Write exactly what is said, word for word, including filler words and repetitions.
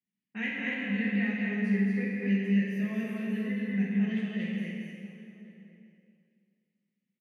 I find no doubt that I was a quick wit that saw us delivered in that hellish place.